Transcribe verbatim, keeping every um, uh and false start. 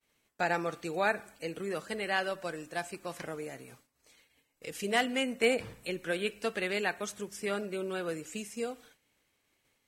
para amortiguar el ruido generado por el tráfico ferroviario. Eh, finalmente, el proyecto prevé la construcción de un nuevo edificio